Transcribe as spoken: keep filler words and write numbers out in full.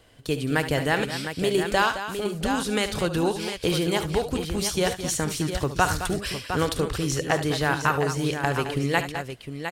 qui est du macadam, mais les tas font douze mètres d'eau et génèrent beaucoup de poussière qui s'infiltre partout. L'entreprise a déjà arrosé avec une laque